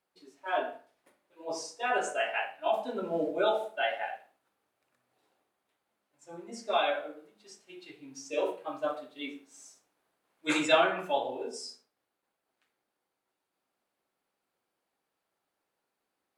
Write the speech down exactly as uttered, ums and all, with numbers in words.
had, the more status they had, and often the more wealth they had. And so when this guy, a religious teacher himself, comes up to Jesus with his own followers,